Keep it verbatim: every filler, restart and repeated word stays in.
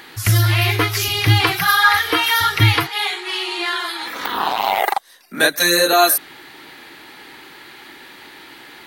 मैं तेरा